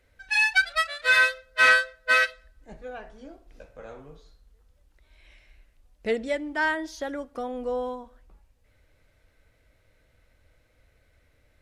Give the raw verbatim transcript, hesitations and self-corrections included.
Les paraules. Per bien dansa lo Congo.